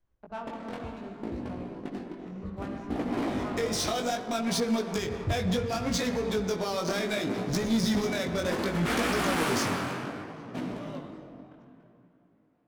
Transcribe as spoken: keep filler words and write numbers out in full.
এই ছয় লাখ মানুষের মধ্যে একজন মানুষ এই পর্যন্ত পাওয়া যায় নাই যিনি জীবনে একবার একটা মিথ্যা কথা বলেছেন।